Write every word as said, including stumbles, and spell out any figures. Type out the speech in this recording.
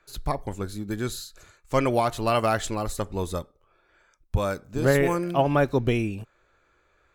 It's popcorn flicks. They're just fun to watch. A lot of action. A lot of stuff blows up. But this Very, one, all Michael Bay.